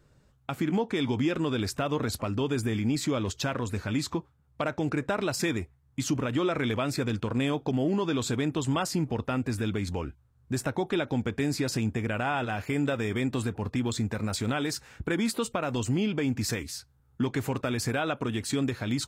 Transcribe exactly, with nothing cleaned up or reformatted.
Afirmó que el gobierno del estado respaldó desde el inicio a los Charros de Jalisco para concretar la sede y subrayó la relevancia del torneo como uno de los eventos más importantes del béisbol. Destacó que la competencia se integrará a la agenda de eventos deportivos internacionales previstos para dos mil veintiséis, lo que fortalecerá la proyección de Jalisco